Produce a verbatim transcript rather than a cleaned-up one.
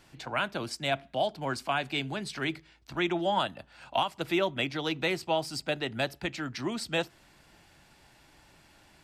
Toronto snapped Baltimore's five-game win streak three to one. Off the field, Major League Baseball suspended Mets pitcher Drew Smith